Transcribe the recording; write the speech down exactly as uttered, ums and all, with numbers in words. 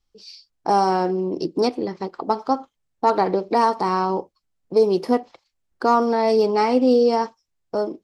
uh, ít nhất là phải có bằng cấp hoặc đã được đào tạo về mỹ thuật. Còn uh, hiện nay thì uh,